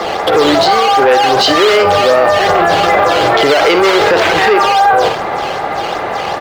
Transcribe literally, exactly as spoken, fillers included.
On lui dit qu'il va être motivé, qu'il va, qu'il va aimer faire kiffer.